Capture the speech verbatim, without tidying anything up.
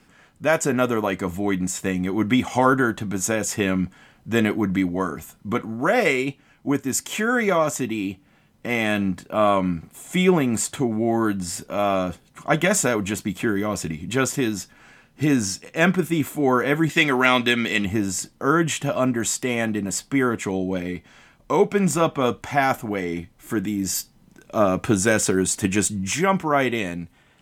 that's another like avoidance thing. It would be harder to possess him than it would be worth. But Rey, with his curiosity and um, feelings towards, uh, I guess that would just be curiosity, just his his empathy for everything around him and his urge to understand in a spiritual way, opens up a pathway for these uh, possessors to just jump right in